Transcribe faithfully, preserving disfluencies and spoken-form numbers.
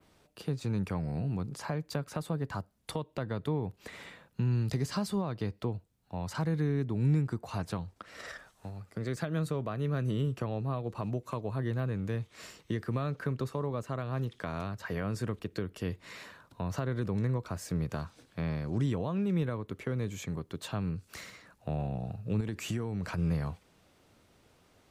해지는 경우, 뭐 살짝 사소하게 다퉜다가도 음 되게 사소하게 또 어, 사르르 녹는 그 과정, 어, 굉장히 살면서 많이 많이 경험하고 반복하고 하긴 하는데, 이게 그만큼 또 서로가 사랑하니까 자연스럽게 또 이렇게 어, 사르르 녹는 것 같습니다. 예, 우리 여왕님이라고 또 표현해 주신 것도 참 어, 오늘의 귀여움 같네요.